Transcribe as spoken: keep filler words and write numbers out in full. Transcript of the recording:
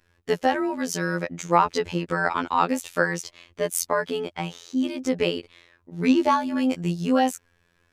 The Federal Reserve dropped a paper on August first that's sparking a heated debate, revaluing the U S